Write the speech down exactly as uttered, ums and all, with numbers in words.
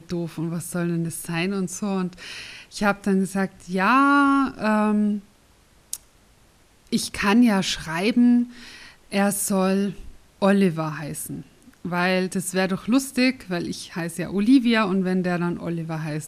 doof und was soll denn das sein und so. Und ich habe dann gesagt, ja, ähm, ich kann ja schreiben, er soll Oliver heißen, weil das wäre doch lustig, weil ich heiße ja Olivia und wenn der dann Oliver heißt,